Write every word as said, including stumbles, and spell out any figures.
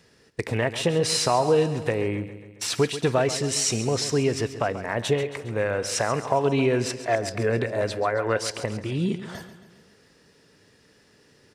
The connection is solid. They switch devices seamlessly as if by magic. The sound quality is as good as wireless can be.